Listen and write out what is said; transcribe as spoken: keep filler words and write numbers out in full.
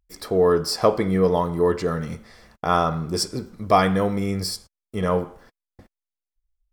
towards helping you along your journey. Um, this is by no means, you know,